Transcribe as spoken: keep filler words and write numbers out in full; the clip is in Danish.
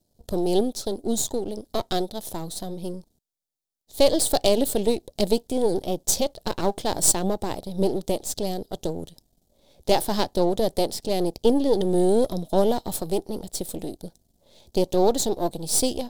på mellemtrin, udskoling og andre fagsammenhænge. Fælles for alle forløb er vigtigheden af et tæt og afklaret samarbejde mellem dansklæreren og Dorte. Derfor har Dorte og dansklæreren et indledende møde om roller og forventninger til forløbet. Det er Dorte, som organiserer